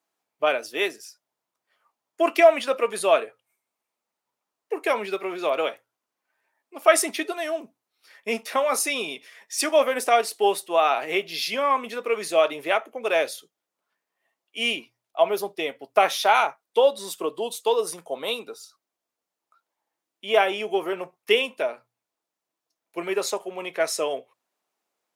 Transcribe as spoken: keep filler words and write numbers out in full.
várias vezes. Por que uma medida provisória? Por que uma medida provisória? Ué, não faz sentido nenhum. Então, assim, se o governo estava disposto a redigir uma medida provisória, enviar para o Congresso e, ao mesmo tempo, taxar todos os produtos, todas as encomendas, e aí o governo tenta, por meio da sua comunicação,